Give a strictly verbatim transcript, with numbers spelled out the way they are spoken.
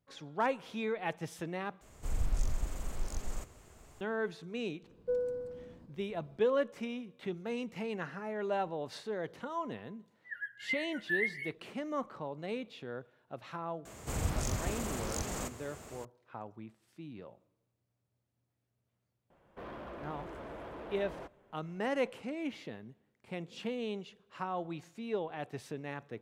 right here at the synaptic nerves meet, the ability to maintain a higher level of serotonin changes the chemical nature of how the brain works and therefore how we feel. Now, if a medication can change how we feel at the synaptic